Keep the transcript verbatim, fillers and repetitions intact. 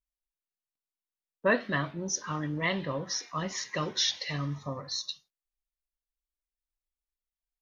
Both mountains are in Randolph's Ice Gulch Town Forest.